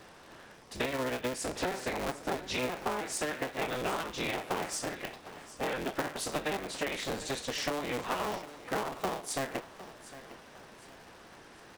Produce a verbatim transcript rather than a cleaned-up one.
Today we're going to do some testing with the G F I circuit and a non-G F I circuit. And the purpose of the demonstration is just to show you how ground fault circuit